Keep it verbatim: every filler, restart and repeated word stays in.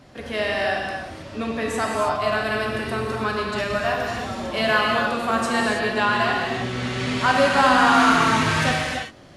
Perché non pensavo, era veramente tanto maneggevole, era molto facile da guidare, aveva...